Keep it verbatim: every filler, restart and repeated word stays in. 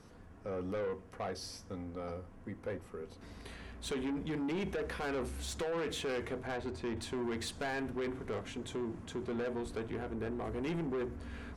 a lower price than uh, we paid for it. So you you need that kind of storage uh, capacity to expand wind production to, to the levels that you have in Denmark. And even with